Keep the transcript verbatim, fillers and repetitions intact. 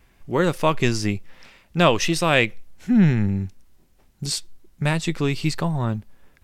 Where the fuck is he? No, she's like, hmm, just magically he's gone.